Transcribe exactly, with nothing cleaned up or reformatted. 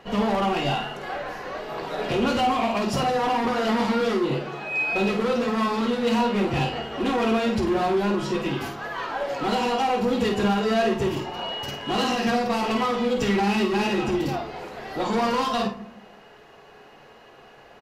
تمورميا كلمة أنا أتصل يا رب يا محمد فنقول له ما ولدي هالجن كان نقول ما ينتو يا ويان وسكتي ما له الغرض كنت ترى يا ريتي ما له كلام برلمان كنت يراعي يا ريتي وهو الوقف